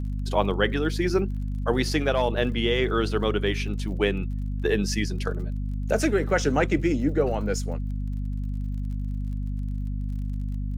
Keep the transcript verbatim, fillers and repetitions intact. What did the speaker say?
on the regular season. Are we seeing that all in N B A, or is there motivation to win the in-season tournament? That's a great question. Mikey B, you go on this one.